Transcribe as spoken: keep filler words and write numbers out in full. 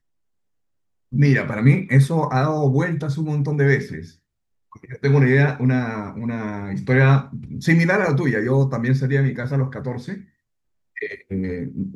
Mira, para mí eso ha dado vueltas un montón de veces. Yo tengo una idea, una, una historia similar a la tuya. Yo también salí de mi casa a los catorce. Eh,